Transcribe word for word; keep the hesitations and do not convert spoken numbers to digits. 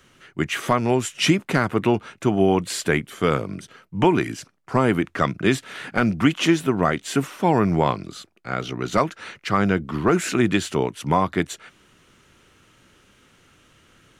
which funnels cheap capital towards state firms, bullies private companies, and breaches the rights of foreign ones. As a result, China grossly distorts markets